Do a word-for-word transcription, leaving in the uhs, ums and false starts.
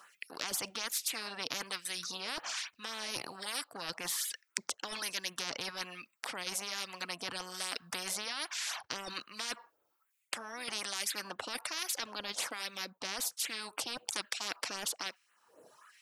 as it gets to the end of the year, my work work is only going to get even crazier. I'm going to get a lot busier. Um, my priority lies with the podcast. I'm going to try my best to keep the podcast up